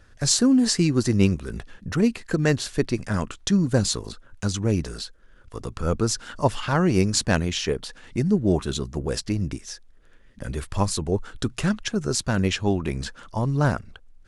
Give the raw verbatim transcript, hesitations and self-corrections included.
As soon as he was in England, Drake commenced fitting out two vessels as raiders for the purpose of harrying Spanish ships in the waters of the West Indies, and if possible to capture the Spanish holdings on land.